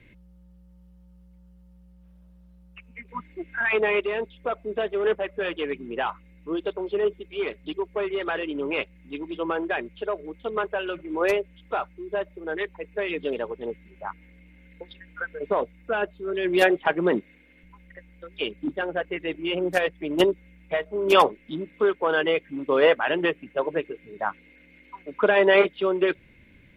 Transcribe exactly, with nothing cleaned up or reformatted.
우크라이나에 대한 추가 군사 지원을 발표할 계획입니다. 로이터 통신은 십이일 미국 관리의 말을 인용해 미국이 조만간 칠억 오천만 달러 규모의 추가 군사 지원안을 발표할 예정이라고 전했습니다. 통신은 그러면서 추가 지원을 위한 자금은 대통령이 비상사태 대비에 행사할 수 있는 대통령 인플 권한의 근거에 마련될 수 있다고 밝혔습니다. 우크라이나에 지원될